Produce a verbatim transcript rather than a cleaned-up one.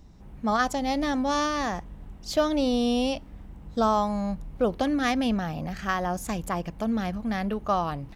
หมออาจจะแนะนำว่าช่วงนี้ลองปลูกต้นไม้ใหม่ๆนะคะแล้วใส่ใจกับต้นไม้พวกนั้นดูก่อน